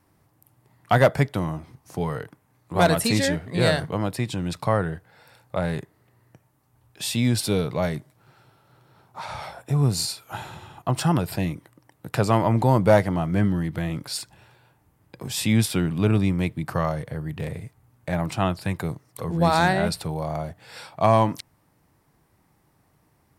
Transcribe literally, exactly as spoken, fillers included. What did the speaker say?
I got picked on for it by, by my teacher. teacher. Yeah, yeah, by my teacher, Miss Carter. Like, she used to like. It was. I'm trying to think because I'm, I'm going back in my memory banks. She used to literally make me cry every day, and I'm trying to think of a reason why? as to why. Um,